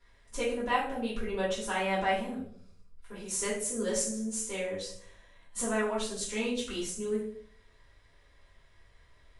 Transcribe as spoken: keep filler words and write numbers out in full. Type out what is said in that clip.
taken aback by me pretty much as I am by him, for he sits and listens and stares, as if I were some strange beast newly